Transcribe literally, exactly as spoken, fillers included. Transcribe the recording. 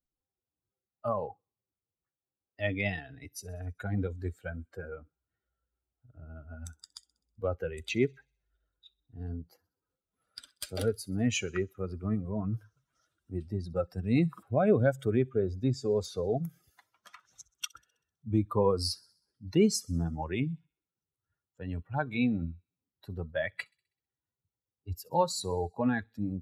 Oh, again, it's a kind of different uh, uh, battery chip, and so let's measure it, what's going on with this battery. Why you have to replace this also? Because this memory, when you plug in to the back, it's also connecting